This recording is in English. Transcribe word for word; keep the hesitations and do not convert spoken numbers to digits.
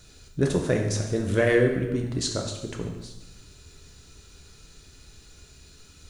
Little things have invariably been discussed between us.